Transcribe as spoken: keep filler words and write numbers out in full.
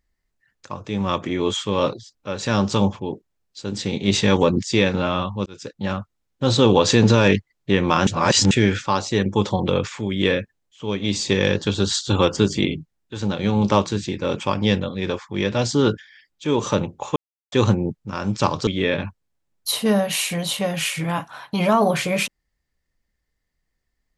搞定吗？比如说，呃，向政府申请一些文件啊，或者怎样。但是我现在也蛮爱去发现不同的副业，做一些就是适合自己，就是能用到自己的专业能力的副业，但是就很困，就很难找这业。确实确实，你知道我实习